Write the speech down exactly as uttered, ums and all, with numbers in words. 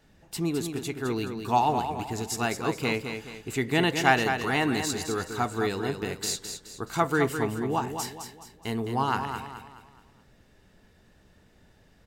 to me was particularly galling, because it's like, okay, if you're going to try to brand this as the Recovery Olympics, recovery from what and why?